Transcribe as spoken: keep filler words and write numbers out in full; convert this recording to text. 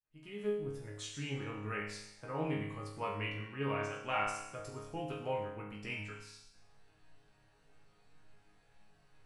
He gave it with an extreme ill grace, and only because blood made him realize at last that to withhold it longer would be dangerous.